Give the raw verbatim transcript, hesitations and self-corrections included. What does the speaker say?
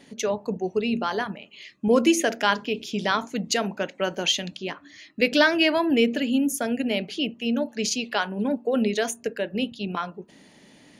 चौक बोहरीवाला में मोदी सरकार के खिलाफ जमकर प्रदर्शन किया। विकलांग एवं नेत्रहीन संघ ने भी तीनों कृषि कानूनों को निरस्त करने की मांग